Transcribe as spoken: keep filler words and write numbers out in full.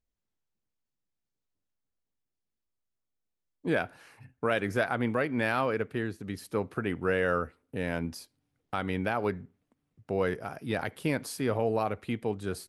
Yeah, right. Exactly. I mean, right now it appears to be still pretty rare. And I mean, that would, boy, uh, yeah, I can't see a whole lot of people just